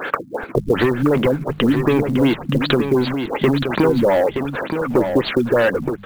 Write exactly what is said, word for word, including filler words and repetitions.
Provision against use-based resources in skill balls with disregard